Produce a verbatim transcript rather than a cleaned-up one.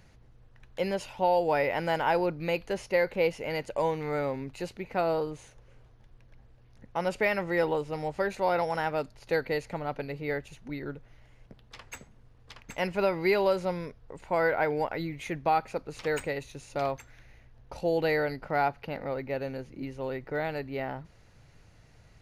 in this hallway, and then I would make the staircase in its own room, just because on the span of realism. Well, first of all, I don't want to have a staircase coming up into here. It's just weird. And for the realism part, I want you should box up the staircase just so cold air and crap can't really get in as easily. Granted, yeah.